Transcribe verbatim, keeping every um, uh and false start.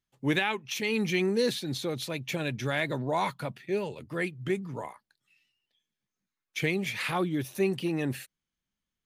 without changing this. And so it's like trying to drag a rock uphill, a great big rock. Change how you're thinking and